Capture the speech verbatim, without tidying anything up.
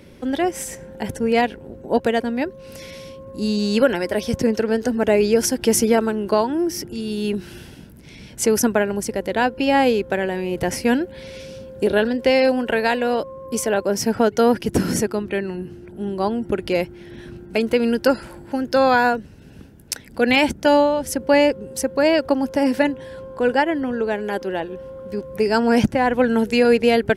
Londres a estudiar ópera también. Y bueno, me traje estos instrumentos maravillosos que se llaman gongs y se usan para la musicoterapia y para la meditación. Y realmente un regalo, y se lo aconsejo a todos, que todos se compren un, un gong, porque veinte minutos junto a con esto se puede, se puede, como ustedes ven, colgar en un lugar natural. Digamos, este árbol nos dio hoy día el